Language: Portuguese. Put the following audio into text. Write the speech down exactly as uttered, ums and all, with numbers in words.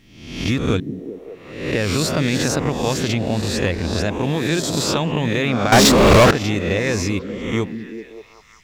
É justamente essa proposta de encontros técnicos, né? Promover discussão, promover embate, troca de ideias e, e o